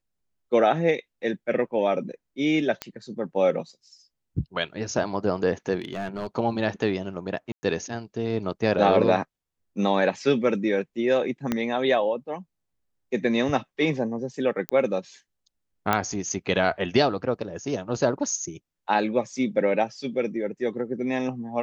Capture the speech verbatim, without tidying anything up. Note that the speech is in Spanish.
Coraje, el perro cobarde y las chicas superpoderosas. Bueno, ya sabemos de dónde es este villano. ¿Cómo mira este villano? ¿Lo mira interesante? ¿No te La agradó? verdad, no, era súper divertido y también había otro que tenía unas pinzas, no sé si lo recuerdas. Ah, sí, sí, que era el diablo, creo que le decían. No sé, algo así. Algo así, pero era súper divertido. Creo que tenían los mejores